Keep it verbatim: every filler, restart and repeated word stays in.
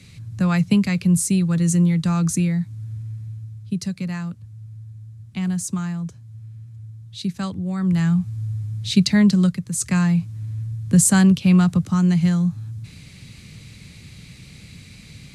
though I think I can see what is in your dog's ear." He took it out. Anna smiled. She felt warm now. She turned to look at the sky. The sun came up upon the hill.